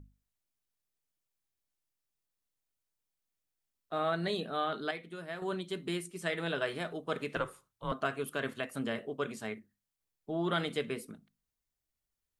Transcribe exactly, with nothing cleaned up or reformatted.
आ, नहीं, लाइट जो है वो नीचे बेस की साइड में लगाई है, ऊपर की तरफ, अ, ताकि उसका रिफ्लेक्शन जाए ऊपर की साइड, पूरा नीचे बेस में।